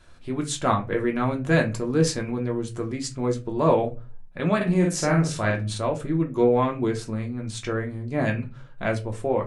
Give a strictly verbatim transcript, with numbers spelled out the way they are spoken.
He would stop every now and then to listen when there was the least noise below, and when he had satisfied himself, he would go on whistling and stirring again, as before.